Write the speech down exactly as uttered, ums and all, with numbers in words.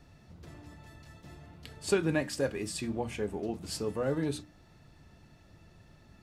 So the next step is to wash over all of the silver areas.